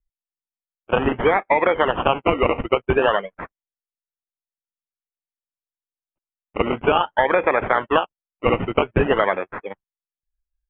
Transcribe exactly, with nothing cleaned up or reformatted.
Realitzà obres a l'Eixample de la ciutat vella de València. Realitzà obres a l'Eixample de la ciutat vella de València.